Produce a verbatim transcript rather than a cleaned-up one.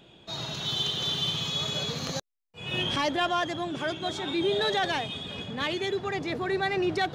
হায়দ্রাবাদ এবং ভারতবর্ষের বিভিন্ন জায়গায় নারীদের উপরে যে পরিমাণে নির্যাতন